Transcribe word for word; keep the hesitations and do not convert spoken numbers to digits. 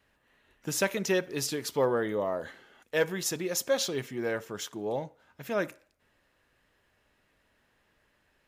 The second tip is to explore where you are. Every city, especially if you're there for school, I feel like